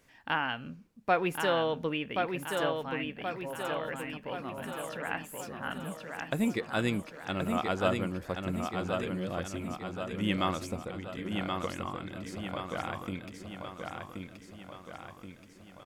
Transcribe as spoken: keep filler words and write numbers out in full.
Um, but we still um, believe that but you we can still believe that you can still find people moments to rest. Um, I think, I think, I don't know, as I've been reflecting, as I've been realizing the amount of stuff that we do, the amount of stuff going on and stuff like that, I think, I think, I think,